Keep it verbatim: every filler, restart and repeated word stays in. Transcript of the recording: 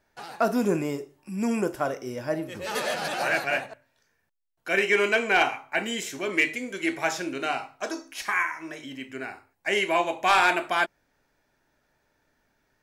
अदुनने नुंगना थारे ए हरिबदु फरे फरे करिगिनो नंगना अनि सुबा मीटिंग दुगी भाषण दुना अदु छांगना इरिबदुना आई बाव पान पान